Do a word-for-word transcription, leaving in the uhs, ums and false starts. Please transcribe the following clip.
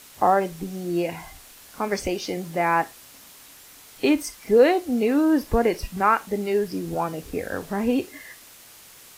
are the conversations that it's good news, but it's not the news you want to hear, right?